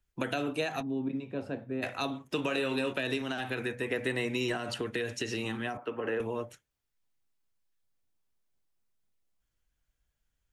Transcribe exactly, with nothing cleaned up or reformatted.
But अब क्या है, अब वो भी नहीं कर सकते, अब तो बड़े हो गए, वो पहले ही मना कर देते, कहते नहीं नहीं यहाँ छोटे बच्चे चाहिए हमें, आप तो बड़े हो बहुत।